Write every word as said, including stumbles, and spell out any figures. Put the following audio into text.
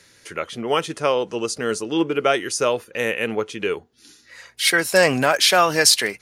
introduction. Why don't you tell the listeners a little bit about yourself and, and what you do? Sure thing. Nutshell history.